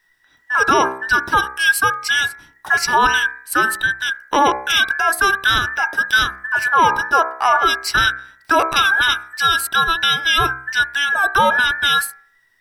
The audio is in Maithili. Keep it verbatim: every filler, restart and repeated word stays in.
आधा चौथा की सब चीज खुशहाली संस्कृति आ एकता सबके देखके आजाद तब आबै छै ताकि में चीज करी नियम जे तीनों गामी बीस